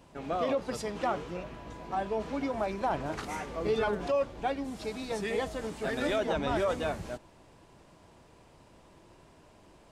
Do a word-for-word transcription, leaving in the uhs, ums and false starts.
Quiero presentarte a don Julio Maidana, el autor. Dale un Sevilla, entregáselo en su... Me dio ya, me dio ya.